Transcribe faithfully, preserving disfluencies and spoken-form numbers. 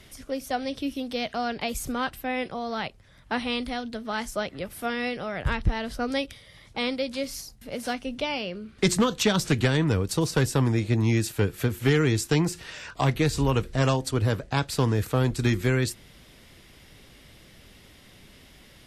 Basically something you can get on a smartphone or like a handheld device like your phone or an iPad or something, and it just is like a game. It's not just a game though, it's also something that you can use for, for various things. I guess a lot of adults would have apps on their phone to do various